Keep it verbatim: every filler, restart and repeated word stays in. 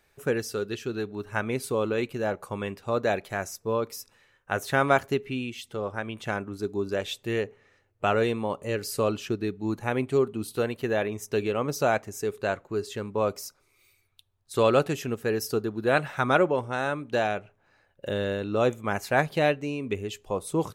فرستاده شده بود. همه سوالایی که در کامنت ها در کست باکس از چند وقت پیش تا همین چند روز گذشته برای ما ارسال شده بود، همینطور دوستانی که در اینستاگرام ساعت صفر در کوئسچن باکس سوالاتشون رو فرستاده بودن، همه رو با هم در لایو مطرح کردیم، بهش پاسخ